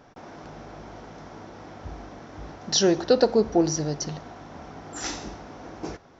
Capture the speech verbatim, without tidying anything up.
джой кто такой пользователь